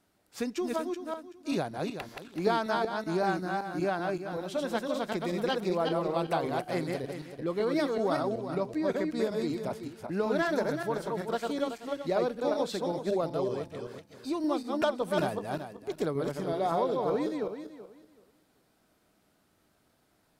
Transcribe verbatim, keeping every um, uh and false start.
Se enchufan y ganan, y ganan, y ganan, y ganan, y ganan. Bueno, son esas cosas que tendrán que evaluar Bataglia entre lo que venían jugando, los pibes que piden pistas, los grandes refuerzos que trajeron y a ver cómo se conjugan todo esto. Y un, un dato final, ¿eh? ¿Viste lo que recién hablabas vos del COVID?